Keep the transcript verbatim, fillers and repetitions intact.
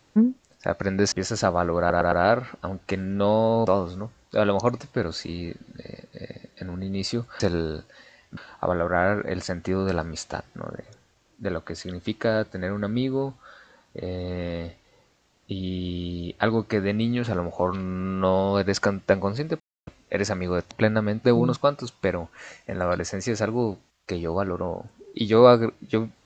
O sea, aprendes, empiezas a valorar, aunque no todos, ¿no? A lo mejor, pero sí, eh, eh, en un inicio, el, a valorar el sentido de la amistad, ¿no? De, de lo que significa tener un amigo, eh, y algo que de niños a lo mejor no eres tan consciente, eres amigo de, plenamente de unos cuantos, pero en la adolescencia es algo que yo valoro, y yo, yo